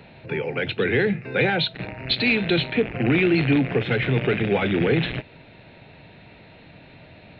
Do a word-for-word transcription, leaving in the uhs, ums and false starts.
The old expert here. They ask, Steve, does Pip really do professional printing while you wait?